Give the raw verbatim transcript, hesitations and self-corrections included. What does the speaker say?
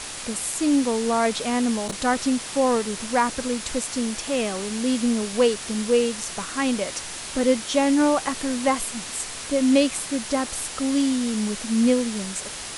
The single large animal darting forward with rapidly twisting tail and leaving a wake and waves behind it, but a general effervescence that makes the depths gleam with millions of